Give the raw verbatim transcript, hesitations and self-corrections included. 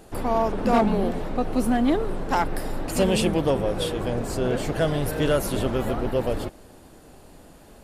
Ko domu. Pod Poznaniem? Tak. Chcemy się budować, więc szukamy inspiracji, żeby wybudować